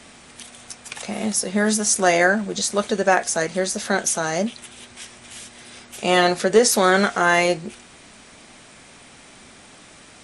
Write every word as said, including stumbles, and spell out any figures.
Okay, so here's this layer. We just looked at the back side. Here's the front side. And for this one, I